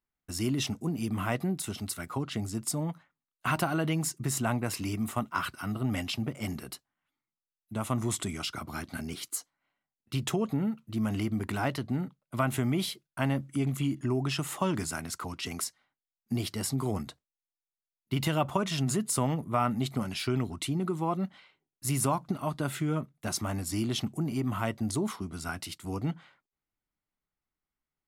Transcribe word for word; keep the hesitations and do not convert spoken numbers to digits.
seelischen Unebenheiten zwischen zwei Coachingsitzungen hatte allerdings bislang das Leben von acht anderen Menschen beendet. Davon wusste Joschka Breitner nichts. Die Toten, die mein Leben begleiteten, waren für mich eine irgendwie logische Folge seines Coachings, nicht dessen Grund. Die therapeutischen Sitzungen waren nicht nur eine schöne Routine geworden, sie sorgten auch dafür, dass meine seelischen Unebenheiten so früh beseitigt wurden,